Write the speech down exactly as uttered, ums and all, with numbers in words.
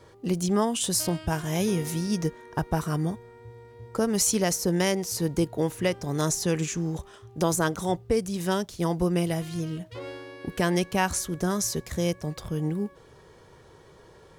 Les dimanches sont pareils, vides apparemment, comme si la semaine se dégonflait en un seul jour, dans un grand paix divin qui embaumait la ville, ou qu'un écart soudain se créait entre nous,